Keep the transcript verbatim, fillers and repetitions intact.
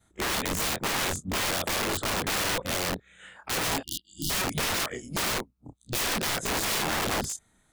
isn't exactly as the uh, photos going to go, and I mean, you, you know, you know, Jared Dotson sometimes